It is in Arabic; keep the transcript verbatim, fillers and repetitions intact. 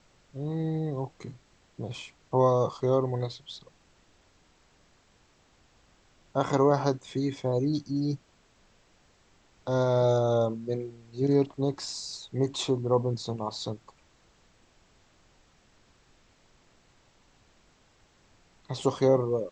مم، اوكي. ماشي، هو خيار مناسب الصراحة. اخر واحد في فريقي آه من نيويورك نيكس، ميتشل روبنسون على السنتر. حاسه خيار